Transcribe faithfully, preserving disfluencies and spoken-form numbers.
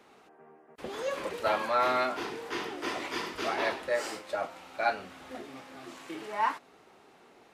Pertama, Pak R T ucapkan ya.